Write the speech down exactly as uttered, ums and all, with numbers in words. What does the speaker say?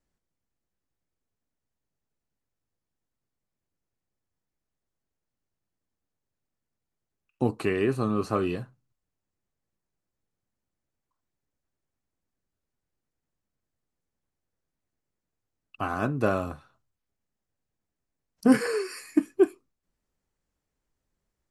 Ok, eso no lo sabía. Anda.